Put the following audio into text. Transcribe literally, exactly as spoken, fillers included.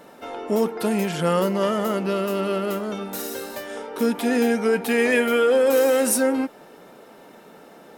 Оттай жанады күте-күте өзім